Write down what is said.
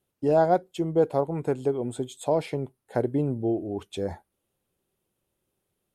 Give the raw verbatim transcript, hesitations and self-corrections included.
Яагаад ч юм бэ торгон тэрлэг өмсөж цоо шинэ карбин буу үүрчээ.